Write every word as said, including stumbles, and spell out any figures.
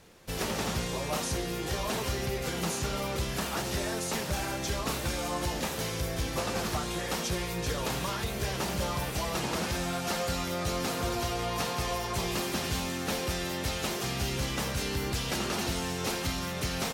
Well, I see you're leaving soon. I guess you've had your fill. But if I can't change your mind, then no one will.